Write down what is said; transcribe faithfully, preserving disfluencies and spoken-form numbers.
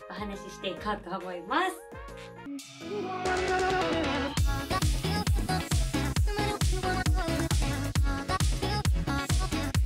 お話ししていこうと思います。